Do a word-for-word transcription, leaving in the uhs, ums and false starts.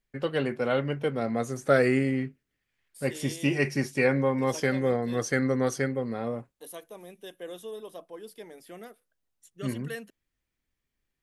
Siento que literalmente nada más está ahí existi- Sí, existiendo, no haciendo, no exactamente, haciendo, no haciendo nada. exactamente, pero eso de los apoyos que mencionas, yo Ujú. simplemente